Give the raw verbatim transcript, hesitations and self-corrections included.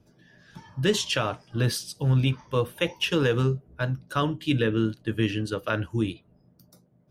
This chart lists only prefecture-level and county-level divisions of Anhui.